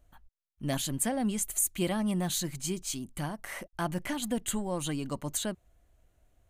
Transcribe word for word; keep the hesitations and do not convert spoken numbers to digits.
Naszym celem jest wspieranie naszych dzieci tak, aby każde czuło, że jego potrzeby